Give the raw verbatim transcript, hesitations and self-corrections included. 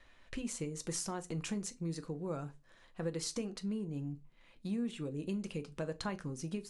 Pieces, besides intrinsic musical worth, have a distinct meaning, usually indicated by the titles he gives